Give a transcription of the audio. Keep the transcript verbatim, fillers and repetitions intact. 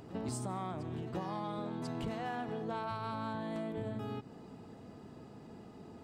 Your son gone to Carolina.